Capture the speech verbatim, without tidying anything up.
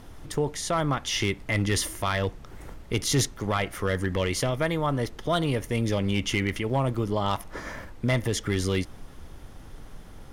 talk so much shit and just fail. It's just great for everybody. So if anyone, there's plenty of things on YouTube. If you want a good laugh, Memphis Grizzlies.